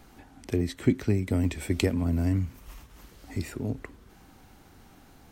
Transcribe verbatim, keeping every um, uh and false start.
that he's quickly going to forget my name, he thought.